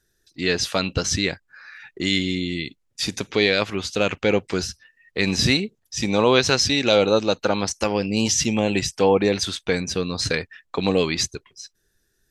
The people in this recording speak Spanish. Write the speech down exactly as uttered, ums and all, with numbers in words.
y es fantasía. Y sí te puede llegar a frustrar, pero pues en sí, si no lo ves así, la verdad la trama está buenísima, la historia, el suspenso, no sé, ¿cómo lo viste, pues?